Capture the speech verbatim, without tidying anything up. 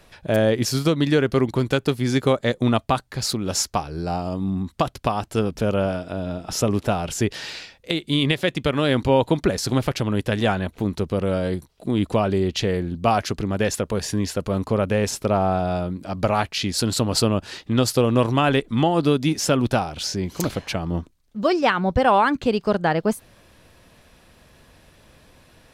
Eh, il sostituto migliore per un contatto fisico è una pacca sulla spalla, un pat pat per uh, salutarsi. E in effetti per noi è un po' complesso, come facciamo noi italiani, appunto, per uh, i quali c'è il bacio prima a destra, poi a sinistra, poi ancora a destra, uh, abbracci, sono, insomma sono il nostro normale modo di salutarsi. Come facciamo? Vogliamo però anche ricordare questo